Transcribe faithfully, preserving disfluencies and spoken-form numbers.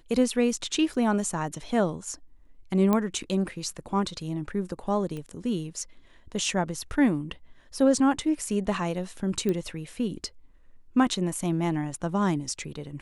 It is raised chiefly on the sides of hills, and in order to increase the quantity and improve the quality of the leaves, the shrub is pruned so as not to exceed the height of from two to three feet, much in the same manner as the vine is treated and